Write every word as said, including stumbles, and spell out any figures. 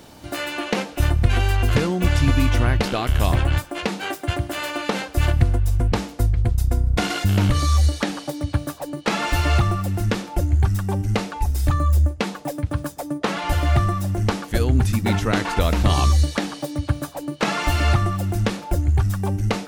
film t v tracks dot com. film t v tracks dot com.